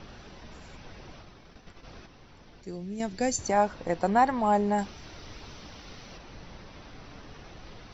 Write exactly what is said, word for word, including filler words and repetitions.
Ты у меня в гостях, это нормально.